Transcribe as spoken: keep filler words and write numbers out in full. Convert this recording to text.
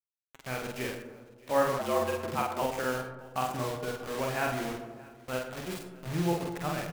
kind of legit, or I've absorbed it from pop culture, osmosis, or what have you. But I just knew what was coming.